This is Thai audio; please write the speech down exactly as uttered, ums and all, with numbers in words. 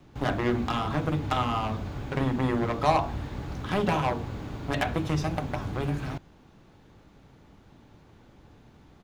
อย่าลืมให้รีวิวแล้วก็ให้ดาวในแอปพลิเคชันต่างๆด้วยนะครับ